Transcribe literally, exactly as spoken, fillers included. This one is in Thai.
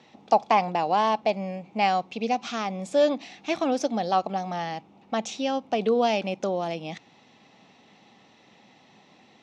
ตกแต่งแบบว่าเป็นแนวพิพิธภัณฑ์ซึ่งให้ความรู้สึกเหมือนเรากำลังมามาเที่ยวไปด้วยในตัวอะไรอย่างเงี้ย